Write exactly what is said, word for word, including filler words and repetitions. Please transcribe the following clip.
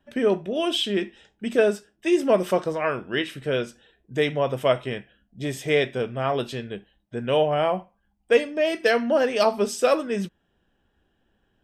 pill bullshit because these motherfuckers aren't rich because they motherfucking just had the knowledge and the, the know-how. They made their money off of selling these.